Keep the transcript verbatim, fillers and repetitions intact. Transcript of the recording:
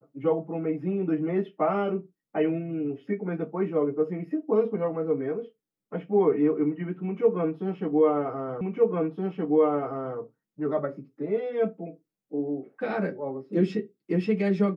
jogo por um mesinho, dois meses, paro, aí uns cinco meses depois jogo. Então, assim, uns cinco anos que eu jogo mais ou menos. Mas, pô, eu, eu me divirto muito jogando. Você já chegou a... a muito jogando. Você já chegou a, a jogar bastante tempo? Ou, cara, ou algo assim? eu, che- eu cheguei a jogar